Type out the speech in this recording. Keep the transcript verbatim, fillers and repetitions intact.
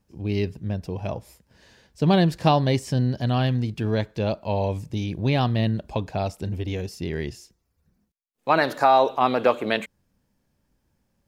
with mental health. So my name's Carl Mason, and I am the director of the We Are Men podcast and video series. My name's Carl. I'm a documentary.